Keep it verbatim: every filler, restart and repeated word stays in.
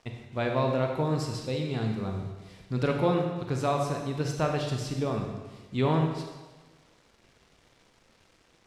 воевал дракон со своими ангелами. Но дракон оказался недостаточно силен, и он